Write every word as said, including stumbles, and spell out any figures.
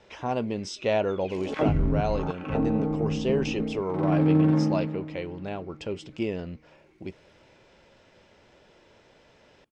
kind of been scattered, although he's trying to rally them. And then the Corsair ships are arriving, and it's like, okay, well, now we're toast again. We